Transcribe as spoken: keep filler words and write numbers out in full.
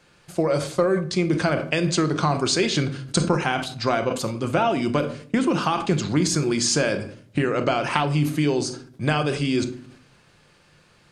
for a third team to kind of enter the conversation to perhaps drive up some of the value. But here's what Hopkins recently said here about how he feels now that he is